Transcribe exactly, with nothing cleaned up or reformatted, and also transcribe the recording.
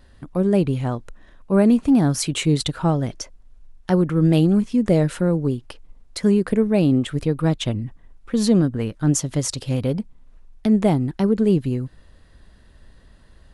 or lady help, or anything else you choose to call it. I would remain with you there for a week, till you could arrange with your Gretchen, presumably unsophisticated, and then I would leave you.